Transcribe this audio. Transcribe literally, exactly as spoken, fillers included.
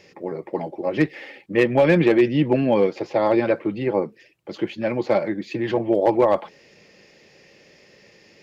pour, le, pour l'encourager. Mais moi-même, j'avais dit, bon, euh, ça sert à rien d'applaudir, euh, parce que finalement, ça, si les gens vont revoir après